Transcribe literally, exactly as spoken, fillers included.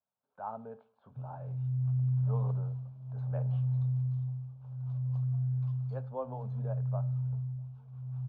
damit zugleich die Würde des Menschen. Jetzt wollen wir uns wieder etwas